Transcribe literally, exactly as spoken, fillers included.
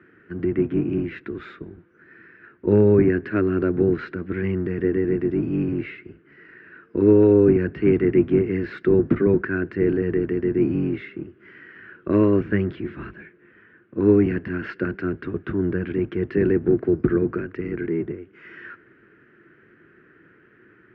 Didigi isto so. O ya talada bosta brende de de de de ishi. O ya te de de ge esto procate le de de de de ishi. Oh, thank you, Father. Oh, ya ta stata totunda rekete le boko procate rede.